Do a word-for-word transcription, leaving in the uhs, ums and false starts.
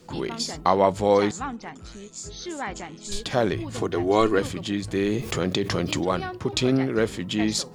grace. Our voice tally for the World Refugees Day twenty twenty-one, putting refugees